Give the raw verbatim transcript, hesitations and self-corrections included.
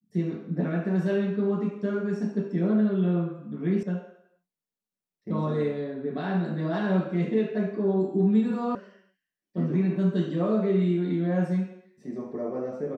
Sí, de repente me salen como TikTok de esas cuestiones, o los risas, Sí, como sí. de, de pan, de manos que están como un minuto Sí, cuando son tienen tantos Joker y, y weas así. sí, son puras weas de acero.